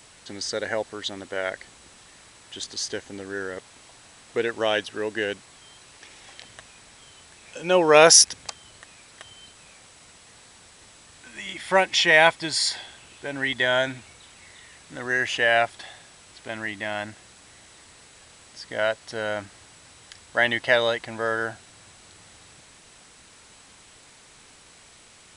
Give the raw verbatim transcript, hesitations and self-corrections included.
and a set of helpers on the back just to stiffen the rear up, but it rides real good. No rust. The front shaft has been redone, and the rear shaft has been redone. It's got uh, brand new catalytic converter.